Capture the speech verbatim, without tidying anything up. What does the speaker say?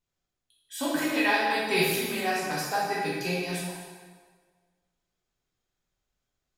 Son generalmente efímeras, bastante pequeñas,